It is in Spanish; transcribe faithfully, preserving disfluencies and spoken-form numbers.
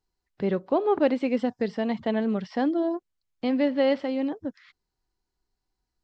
Pero ¿cómo parece que esas personas están almorzando en vez de desayunando?